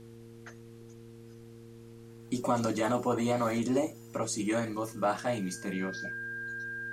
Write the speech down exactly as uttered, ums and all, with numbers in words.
y cuando ya no podían oírle, prosiguió en voz baja y misteriosa: